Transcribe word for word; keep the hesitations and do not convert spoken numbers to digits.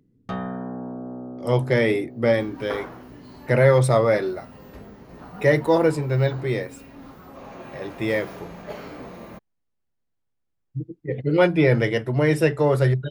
Ok, vente. Creo saberla. ¿Qué corre sin tener pies? El tiempo. Tú no entiendes que tú me dices cosas. Yo